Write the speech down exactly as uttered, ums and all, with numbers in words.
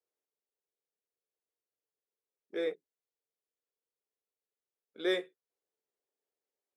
ليه؟ ليه؟